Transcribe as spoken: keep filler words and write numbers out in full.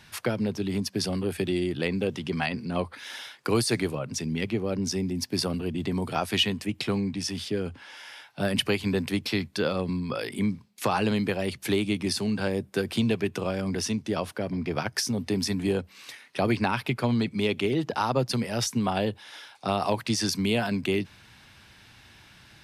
Aufgaben natürlich insbesondere für die Länder, die Gemeinden auch größer geworden sind, mehr geworden sind, insbesondere die demografische Entwicklung, die sich äh, entsprechend entwickelt, ähm, im, vor allem im Bereich Pflege, Gesundheit, äh, Kinderbetreuung. Da sind die Aufgaben gewachsen und dem sind wir, glaube ich, nachgekommen mit mehr Geld, aber zum ersten Mal äh, auch dieses Mehr an Geld